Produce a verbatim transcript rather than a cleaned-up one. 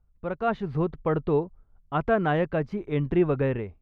प्रकाशझोत पडतो आता नायकाची एंट्री वगैरे.